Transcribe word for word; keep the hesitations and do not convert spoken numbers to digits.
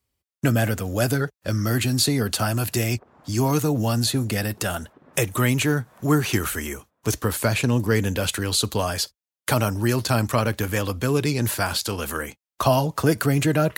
No matter the weather, emergency, or time of day, you're the ones who get it done. At Grainger, we're here for you with professional-grade industrial supplies. Count on real-time product availability and fast delivery. Call, click Grainger dot